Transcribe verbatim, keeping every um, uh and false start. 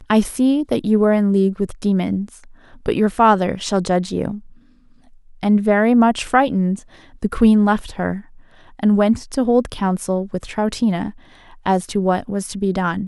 I see that you are in league with demons, but your father shall judge you." And very much frightened, the queen left her, and went to hold counsel with Troutina as to what was to be done.